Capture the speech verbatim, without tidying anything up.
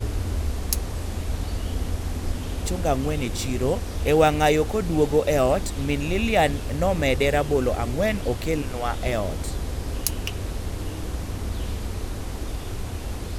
Tung ang'wen e chiro. E wang'ayo koduogo e ot, min Lilian nomede rabolo ang'wen okelnwa e ot.